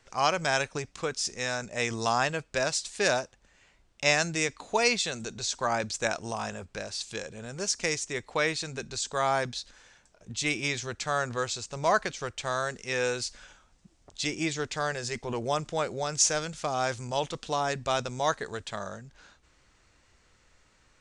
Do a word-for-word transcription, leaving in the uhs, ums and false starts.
automatically puts in a line of best fit and the equation that describes that line of best fit. And in this case, the equation that describes G E's return versus the market's return is G E's return is equal to one point one seven five multiplied by the market return.